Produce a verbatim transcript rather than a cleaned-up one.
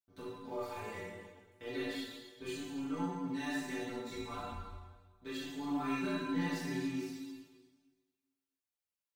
تطبق حياتي. علاش؟ باش نكونوا ناس اللي عندهم ثقة، باش نكونوا أيضا ناس ميزين.